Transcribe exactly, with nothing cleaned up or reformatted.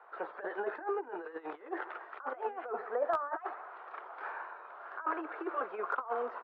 I spent it in the Kremlin than I did in you. I think you both live, aren't I? How many people have you conned?